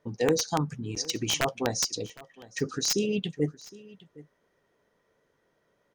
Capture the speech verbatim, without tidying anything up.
of those companies to be shortlisted to proceed with